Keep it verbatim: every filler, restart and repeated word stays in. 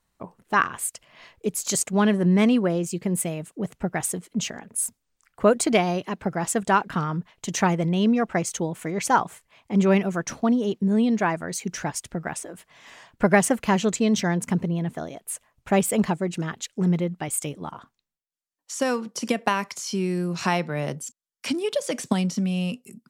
fast. It's just one of the many ways you can save with Progressive Insurance. Quote today at progressive dot com to try the Name Your Price tool for yourself and join over twenty-eight million drivers who trust Progressive. Progressive Casualty Insurance Company and Affiliates. Price and coverage match limited by state law. So to get back to hybrids, can you just explain to me